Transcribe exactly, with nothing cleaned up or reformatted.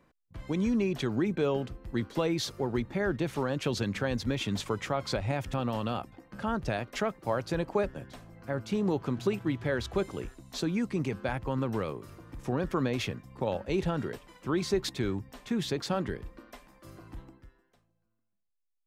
When you need to rebuild, replace, or repair differentials and transmissions for trucks a half ton on up, contact Truck Parts and Equipment. Our team will complete repairs quickly so you can get back on the road. For information, call eight hundred, three six two, two six zero zero.